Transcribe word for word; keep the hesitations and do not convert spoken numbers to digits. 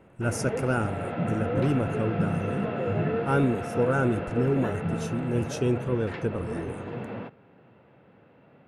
La sacrale e la prima caudale hanno forami pneumatici nel centro vertebrale.